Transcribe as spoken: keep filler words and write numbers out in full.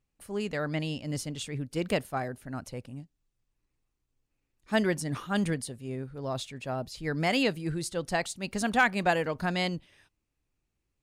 thankfully, there are many in this industry who did get fired for not taking it. Hundreds and hundreds of you who lost your jobs here. Many of you who still text me, because I'm talking about it, it'll come in